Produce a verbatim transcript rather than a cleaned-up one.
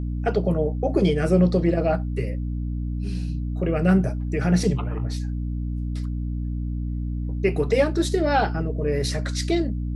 あとこの奥に謎の扉があって、これは何だっていう話にもなりました。で、ご提案としては、あのこれ、借地権